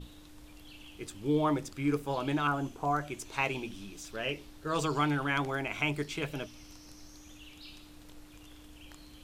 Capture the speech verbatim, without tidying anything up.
It's warm, it's beautiful. I'm in Island Park, it's Patty McGee's, right? Girls are running around wearing a handkerchief and a